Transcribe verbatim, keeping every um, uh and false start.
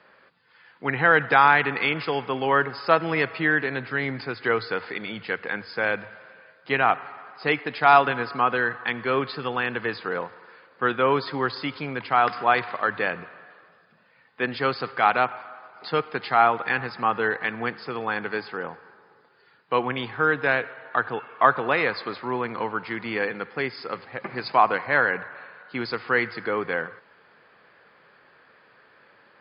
When Herod died, an angel of the Lord suddenly appeared in a dream to Joseph in Egypt and said, "Get up, take the child and his mother, and go to the land of Israel, for those who are seeking the child's life are dead." Then Joseph got up, took the child and his mother, and went to the land of Israel. But when he heard that Archelaus was ruling over Judea in the place of his father Herod, he was afraid to go there.